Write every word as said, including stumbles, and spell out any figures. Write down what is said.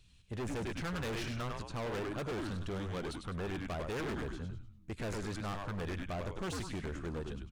It is a determination not to tolerate others in doing what is permitted by their religion, because it is not permitted by the persecutor's religion.